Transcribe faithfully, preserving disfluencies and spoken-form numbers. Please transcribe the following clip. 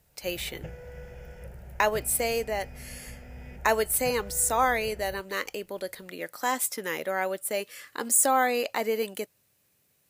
expectation. I would say that I would say I'm sorry that I'm not able to come to your class tonight, or I would say I'm sorry I didn't get